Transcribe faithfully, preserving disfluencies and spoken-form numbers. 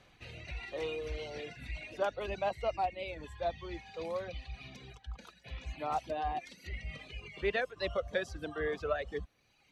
Hey, Sepper, they messed up my name. It's definitely Thor. It's not that. It'd be dope if they put posters and brews or like your